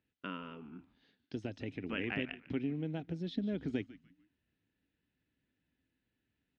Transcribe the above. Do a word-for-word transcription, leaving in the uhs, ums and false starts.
Um, Does that take it away by putting him in that position, though? Because, like,